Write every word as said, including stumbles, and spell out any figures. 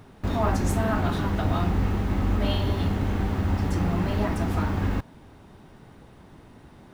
พอจะทราบอะค่ะแต่ว่าไม่จริงๆไม่อยากจะฟัง